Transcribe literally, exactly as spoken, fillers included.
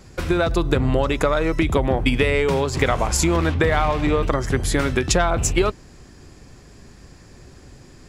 de datos de Mori Calliope como videos, grabaciones de audio, transcripciones de chats y otros